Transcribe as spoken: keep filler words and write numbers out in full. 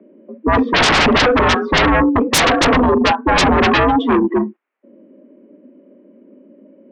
Nessuna informazione è stata ottenuta dalla vincente.